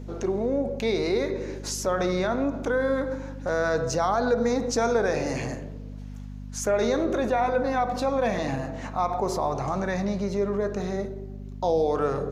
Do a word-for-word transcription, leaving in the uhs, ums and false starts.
शत्रुओं के षड्यंत्र जाल में चल रहे हैं। षड्यंत्र जाल में आप चल रहे हैं, आपको सावधान रहने की जरूरत है। और